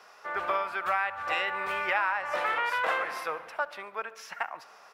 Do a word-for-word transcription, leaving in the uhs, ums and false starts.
The buzz would right dead in the eyes. And the story's so touching, but it sounds